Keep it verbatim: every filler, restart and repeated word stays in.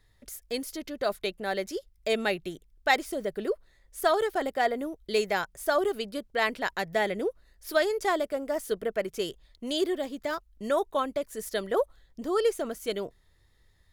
Massachusetts institute of technology MIT పరిశోధకులు సౌర ఫలకాలను లేదా సౌర విద్యుత్ ప్లాంట్ల అద్దాలను స్వయంచాలకంగా శుభ్రపరిచే నీరు రహిత, నో కాంటాక్ట్ సిస్టమ్లో ధూళి సమస్యను